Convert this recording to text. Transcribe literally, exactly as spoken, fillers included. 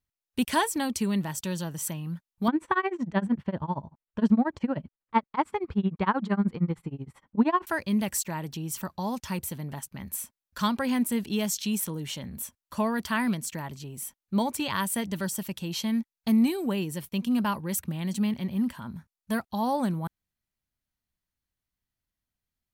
Because no two investors are the same, one size doesn't fit all. There's more to it. At S and P Dow Jones Indices, we offer index strategies for all types of investments, comprehensive E S G solutions, core retirement strategies, multi-asset diversification, and new ways of thinking about risk management and income. They're all in one.